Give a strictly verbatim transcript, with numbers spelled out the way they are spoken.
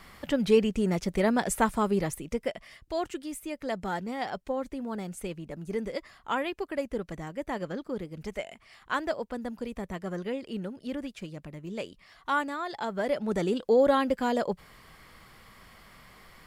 மற்றும் ஜேடிடி நட்சத்திரம் சஃபாவி ரசீட்டுக்கு போர்ச்சுகீசிய கிளப்பான போர்டிமோனென்சேவிடம் இருந்து அழைப்பு கிடைத்திருப்பதாக தகவல் கூறுகின்றது. அந்த ஒப்பந்தம் குறித்த தகவல்கள் இன்னும் இறுதி செய்யப்படவில்லை. ஆனால் அவர் முதலில் ஓராண்டு கால